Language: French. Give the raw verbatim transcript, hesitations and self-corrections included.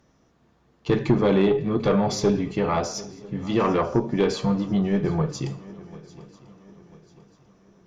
Quelques vallées, notamment celle du Queyras, virent leur population diminuer de moitié.